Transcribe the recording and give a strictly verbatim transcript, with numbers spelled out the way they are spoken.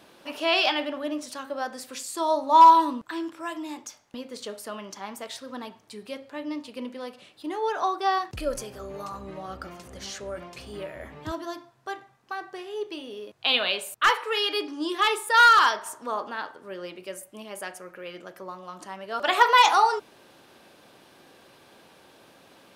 Okay, and I've been waiting to talk about this for so long. I'm pregnant. I made this joke so many times. Actually, when I do get pregnant, you're gonna be like, you know what, Olga? Go take a long walk off of the short pier. And I'll be like, but my baby. Anyways, I've created knee-high socks. Well, not really, because knee-high socks were created like a long, long time ago. But I have my own